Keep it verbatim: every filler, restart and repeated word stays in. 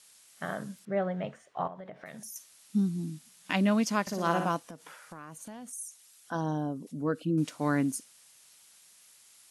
um, really makes all the difference. Mm-hmm. I know we talked That's a lot, lot about the process of working towards